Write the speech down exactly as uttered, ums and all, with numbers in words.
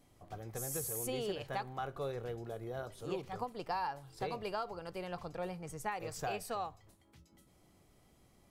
Aparentemente, según sí, dicen, está, está en un marco de irregularidad absoluto. Y está complicado. Está sí. complicado porque no tienen los controles necesarios. Exacto. Eso